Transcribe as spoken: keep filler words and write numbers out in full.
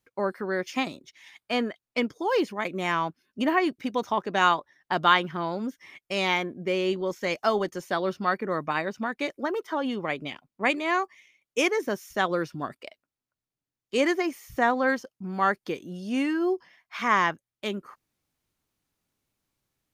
or career change. And employees right now, you know how you, people talk about uh, buying homes and they will say, oh, it's a seller's market or a buyer's market. Let me tell you right now, right now, it is a seller's market. It is a seller's market. You have incredible